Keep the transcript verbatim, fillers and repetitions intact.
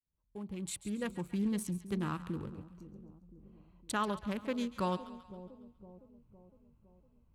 und haben das Spielen von vielen Seiten angeschaut. Charlotte Häfeli geht